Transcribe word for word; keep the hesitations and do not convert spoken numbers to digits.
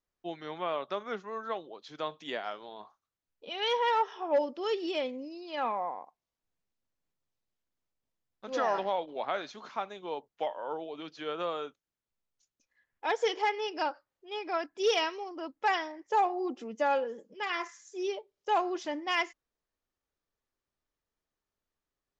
我明白了，但为什么让我去当 D M 啊？因为它有好多演绎哦。那这样的对，话，我还得去看那个本儿，我就觉得而且它那个那个 D M 的伴造物主叫纳西，造物神纳西。